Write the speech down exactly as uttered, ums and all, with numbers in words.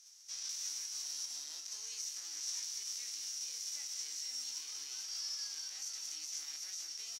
Police from restricted duty, effective immediately. The best of these drivers are being